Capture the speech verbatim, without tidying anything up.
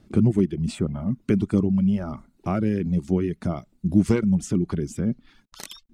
că nu voi demisiona, pentru că România are nevoie ca guvernul să lucreze.